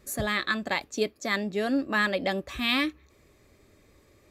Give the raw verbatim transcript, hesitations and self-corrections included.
สลาอันตรจิตจันยนบานในดังท้า